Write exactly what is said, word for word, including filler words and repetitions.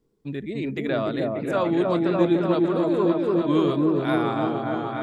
తిరిగి ఇంటికి రావాలి. సో, ఆ ఊరు మొత్తం తిరుగుతున్నప్పుడు ఊ ఆహ్